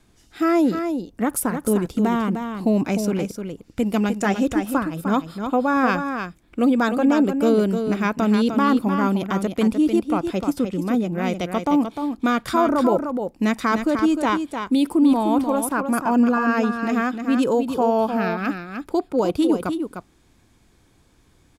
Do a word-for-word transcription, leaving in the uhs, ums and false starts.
ให้รักษาตัวอยู่ที่บ้าน Home Isolate เป็นกำลังใจให้ทุกฝ่ายเนาะเพราะว่าโรงพยาบาลก็แน่นเหลือเกินนะคะตอนนี้บ้านของเราเนี่ยอาจจะเป็นที่ที่ปลอดภัยที่สุดหรือไม่อย่างไรแต่ก็ต้องมาเข้าระบบนะคะเพื่อที่จะมีคุณหมอโทรศัพท์มาออนไลน์นะคะวิดีโอคอลหาผู้ป่วยที่อยู่กับ